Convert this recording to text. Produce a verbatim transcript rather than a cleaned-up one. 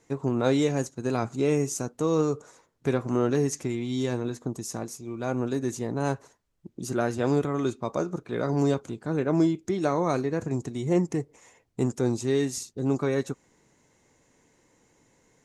con una vieja después de la fiesta, todo, pero como no les escribía, no les contestaba el celular, no les decía nada, y se la hacía muy raro a los papás porque él era muy aplicado, era muy pila, o él era re inteligente, entonces él nunca había hecho